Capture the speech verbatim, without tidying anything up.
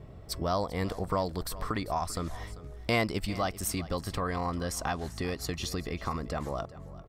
as well, and overall looks pretty awesome. And if you'd like to see a build tutorial on this, I will do it, so just leave a comment down below.